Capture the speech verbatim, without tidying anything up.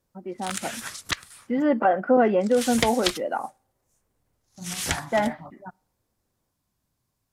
第三层，其实本科和研究生都会学到。暂时。